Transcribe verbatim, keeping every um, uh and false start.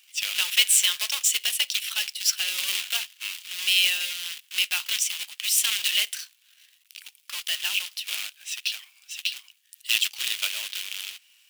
Tu vois. Bah en fait, c'est important. C'est pas ça qui fera que tu seras heureux ou pas. Mmh. Mais, euh, mais par contre, c'est beaucoup plus simple de l'être quand t'as de l'argent, tu vois. Ouais, c'est clair, c'est clair. Et du coup, les valeurs de,